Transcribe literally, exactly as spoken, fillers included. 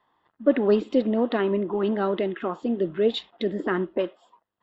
but wasted no time in going out and crossing the bridge to the sandpits.